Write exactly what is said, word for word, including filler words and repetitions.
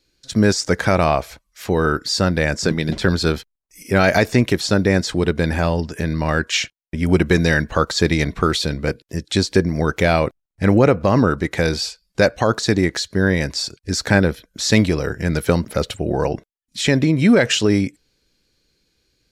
missed the cutoff for Sundance. I mean, in terms of, you know, I, I think if Sundance would have been held in March, you would have been there in Park City in person, but it just didn't work out. And what a bummer, because that Park City experience is kind of singular in the film festival world. Shandine, you actually